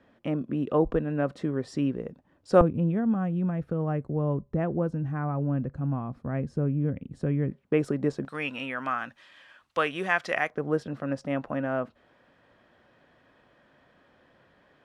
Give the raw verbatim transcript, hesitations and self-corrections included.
and be open enough to receive it. So in your mind, you might feel like, well, that wasn't how I wanted to come off, right? So you're so you're basically disagreeing in your mind. But you have to active listen from the standpoint of,